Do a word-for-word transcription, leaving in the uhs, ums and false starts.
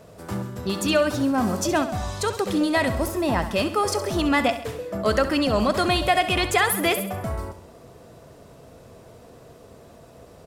日用品はもちろん、ちょっと気になるコスメや健康食品までお得にお求めいただけるチャンスです。